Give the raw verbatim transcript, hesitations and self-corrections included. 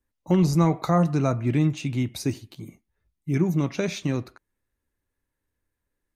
On znał każdy labiryncik jej psychiki i równocześnie odkrywał